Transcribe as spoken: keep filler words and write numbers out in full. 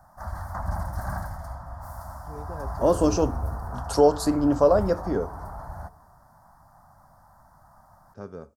Ama sonuçta o throat singing'i falan yapıyor. Tabii.